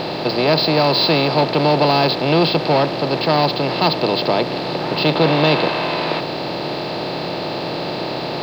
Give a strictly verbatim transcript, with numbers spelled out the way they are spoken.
As the S C L C hoped to mobilize new support for the Charleston hospital strike, but she couldn't make it.